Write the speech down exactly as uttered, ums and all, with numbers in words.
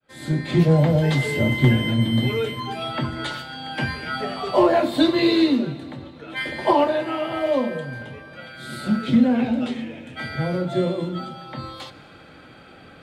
好きな酒おやすみ俺の好きな彼女